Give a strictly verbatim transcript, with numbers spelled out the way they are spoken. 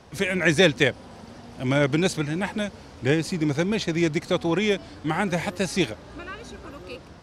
في انعزال تام. اما بالنسبه لنا احنا لا يا سيدي ما ثماش، هذه ديكتاتوريه ما عندها حتى صيغه.